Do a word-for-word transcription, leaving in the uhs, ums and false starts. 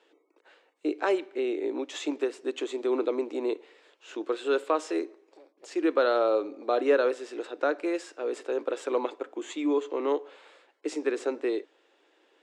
Eh, hay eh, muchos sintes, de hecho el Sinte uno también tiene su proceso de fase, sirve para variar a veces los ataques, a veces también para hacerlos más percusivos o no. Es interesante